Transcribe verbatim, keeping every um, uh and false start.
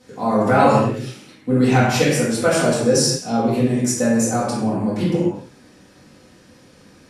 are valid. When we have chips that are specialized for this, uh, we can extend this out to more and more people.